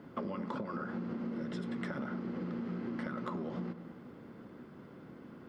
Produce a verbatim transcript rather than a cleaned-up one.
on one corner. It'd just be kind of kind of cool.